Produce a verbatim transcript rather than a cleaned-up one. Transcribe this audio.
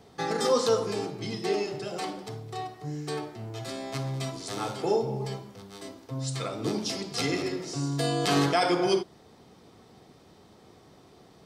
розовым билетом знакомую страну чудес, как будто